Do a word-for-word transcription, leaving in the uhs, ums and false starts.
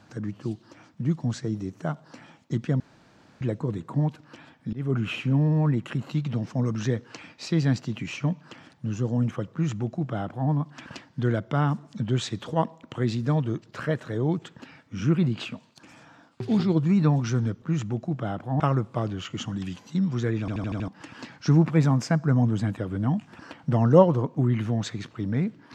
pas du tout, du Conseil d'État, et puis de la Cour des comptes, l'évolution, les critiques dont font l'objet ces institutions. Nous aurons une fois de plus beaucoup à apprendre de la part de ces trois présidents de très très haute juridiction. Aujourd'hui, donc, je n'ai plus beaucoup à apprendre. Je ne parle pas de ce que sont les victimes. Vous allez l'entendre. Je vous présente simplement nos intervenants dans l'ordre où ils vont s'exprimer.